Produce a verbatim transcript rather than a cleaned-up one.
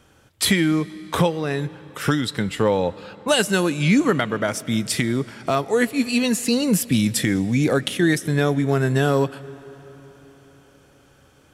two colon cruise control. Let us know what you remember about Speed two, uh, or if you've even seen Speed two. We are curious to know. We want to know.